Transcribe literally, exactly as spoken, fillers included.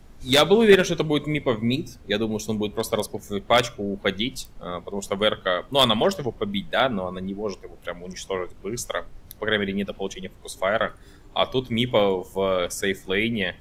Я был уверен, что это будет мипа в мид. Я думал, что он будет просто распуфывать пачку, уходить. Потому что ВРК, ну, она может его побить, да, но она не может его прям уничтожить быстро. По крайней мере, не до получения фокус-файра. А тут мипа в сейф-лейне.